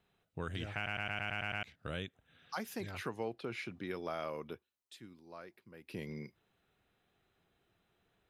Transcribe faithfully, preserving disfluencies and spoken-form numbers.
where he yeah. had, right? I think yeah. Travolta should be allowed to like making